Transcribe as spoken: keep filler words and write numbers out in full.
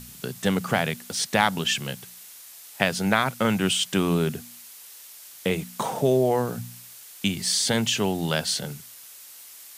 the Democratic establishment has not understood a core, essential lesson